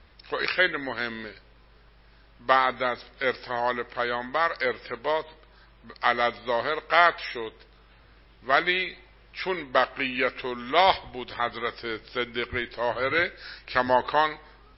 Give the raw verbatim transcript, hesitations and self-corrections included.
خب خیلی مهمه. بعد از ارتحال پیامبر ارتباط علی الظاهر قطع شد، ولی چون بقیت الله بود حضرت صدیقه طاهره، کماکان